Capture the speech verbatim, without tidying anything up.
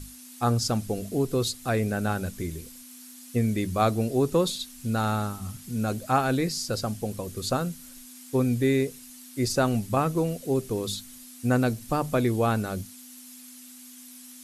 ang sampung utos ay nananatili. Hindi bagong utos na nag-aalis sa sampung kautusan, kundi isang bagong utos na nagpapaliwanag